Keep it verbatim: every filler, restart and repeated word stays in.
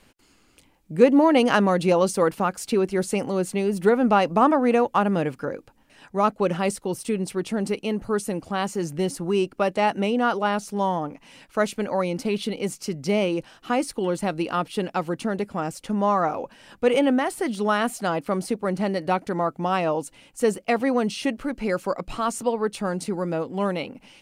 Good morning, I'm Margie Ellisord, Fox two with your Saint Louis news, driven by Bommarito Automotive Group. Rockwood High School students return to in-person classes this week, but that may not last long. Freshman orientation is today. High schoolers have the option of return to class tomorrow. But in a message last night from Superintendent Doctor Mark Miles, says everyone should prepare for a possible return to remote learning.